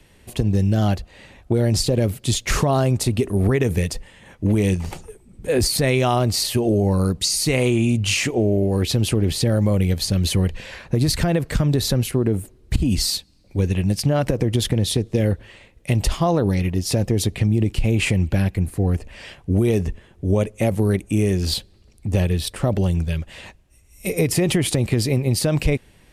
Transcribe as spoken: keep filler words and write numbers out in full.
often than not, where instead of just trying to get rid of it with a seance or sage or some sort of ceremony of some sort, they just kind of come to some sort of peace with it. And it's not that they're just going to sit there and tolerate it. It's that there's a communication back and forth with whatever it is that is troubling them. It's interesting because in, in some cases,